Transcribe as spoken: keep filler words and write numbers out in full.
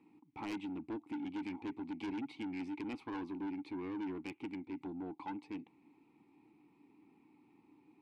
page in the book that you're giving people to get into your music, and that's what I was alluding to earlier about giving people more content.